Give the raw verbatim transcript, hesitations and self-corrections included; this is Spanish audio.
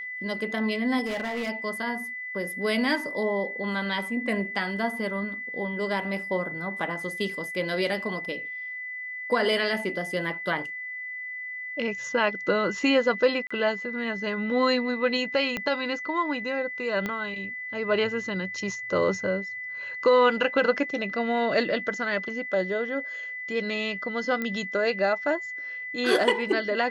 sino que también en la guerra había cosas pues buenas o, o mamás intentando hacer un, un lugar mejor, ¿no? Para sus hijos, que no vieran como que cuál era la situación actual. Exacto, sí, esa película se me hace muy, muy bonita y también es como muy divertida, ¿no? Hay, hay varias escenas chistosas. Con, recuerdo que tiene como el, el personaje principal, Jojo, tiene como su amiguito de gafas y al final de la